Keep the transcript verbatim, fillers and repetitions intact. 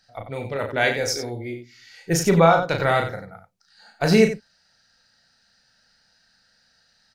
अपने ऊपर अप्लाई कैसे होगी। इसके बाद तकरार करना। अच्छा,